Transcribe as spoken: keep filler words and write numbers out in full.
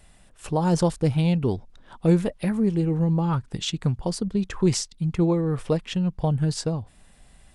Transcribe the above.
flies off the handle over every little remark that she can possibly twist into a reflection upon herself.